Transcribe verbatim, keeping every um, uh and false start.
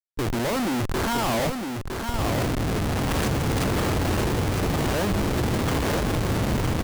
is learning how, how, okay?